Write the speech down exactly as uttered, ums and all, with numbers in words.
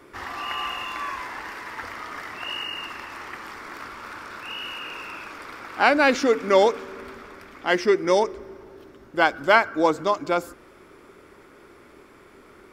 And I should note, I should note that that was not just